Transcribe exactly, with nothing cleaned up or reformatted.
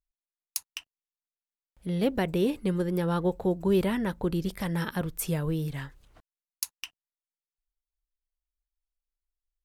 Labour Day nĩ mũthenya wa gũkũngũĩra na kũririkana aruti a wĩra.